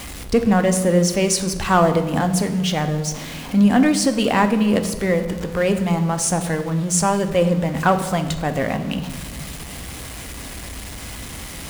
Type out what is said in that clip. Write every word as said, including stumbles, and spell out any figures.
Dick noticed that his face was pallid in the uncertain shadows, and he understood the agony of spirit that the brave man must suffer when he saw that they had been outflanked by their enemy.